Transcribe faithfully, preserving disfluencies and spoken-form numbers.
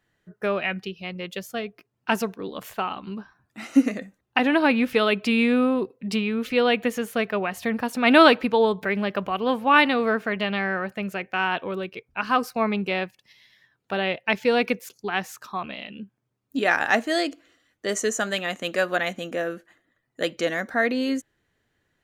go empty-handed, just like as a rule of thumb. I don't know how you feel. Like, do you do you feel like this is like a Western custom? I know like people will bring like a bottle of wine over for dinner or things like that, or like a housewarming gift, but I, I feel like it's less common. Yeah, I feel like this is something I think of when I think of like dinner parties.